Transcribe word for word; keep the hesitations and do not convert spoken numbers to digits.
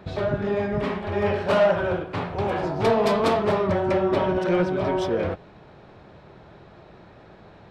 خمس ما تمشي